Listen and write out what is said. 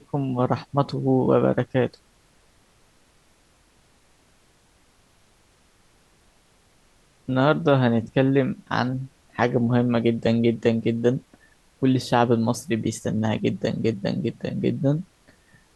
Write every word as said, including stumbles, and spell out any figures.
عليكم ورحمته وبركاته. النهاردة هنتكلم عن حاجة مهمة جدا جدا جدا، كل الشعب المصري بيستناها جدا جدا جدا جدا.